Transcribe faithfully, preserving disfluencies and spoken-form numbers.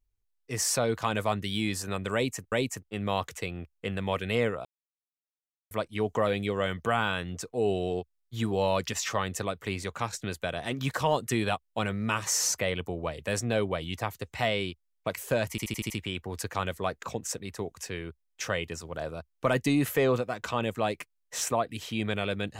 is so kind of underused and underrated rated in marketing in the modern era. Like you're growing your own brand, or you are just trying to like please your customers better. And you can't do that on a mass scalable way. There's no way. You'd have to pay like thirty people to kind of like constantly talk to traders or whatever. But I do feel that that kind of like slightly human element